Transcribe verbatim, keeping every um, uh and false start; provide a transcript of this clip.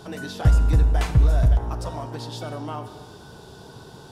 Niggas shiesty, get it back in blood. I told my bitch to shut her mouth.